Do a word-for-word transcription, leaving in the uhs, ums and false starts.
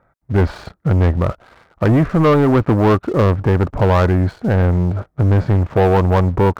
this enigma. Are you familiar with the work of David Paulides and the Missing four one one book